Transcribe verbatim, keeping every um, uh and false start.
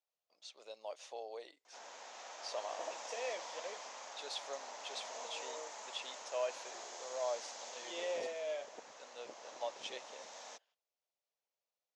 within like four weeks. Somehow. Oh, damn, dude. Just from just from the cheap the cheap Thai food, the rice, and the noodles, yeah, and the and like the chicken.